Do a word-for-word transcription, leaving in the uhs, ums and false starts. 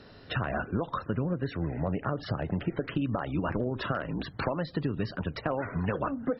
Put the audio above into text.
Tyre, lock the door of this room on the outside and keep the key by you at all times. Promise to do this and to tell no one. But